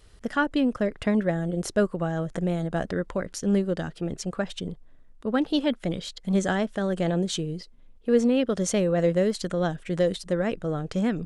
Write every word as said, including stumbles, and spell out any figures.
The copying clerk turned round and spoke a while with the man about the reports and legal documents in question, but when he had finished, and his eye fell again on the shoes, he was unable to say whether those to the left or those to the right belonged to him.